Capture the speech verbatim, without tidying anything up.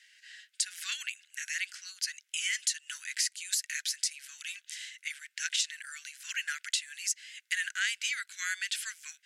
to voting. Now, that includes an end to no-excuse absentee voting, a reduction in early voting opportunities, and an I D requirement for vote